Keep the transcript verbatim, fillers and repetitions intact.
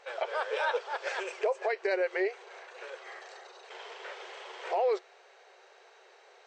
Don't point that at me. All is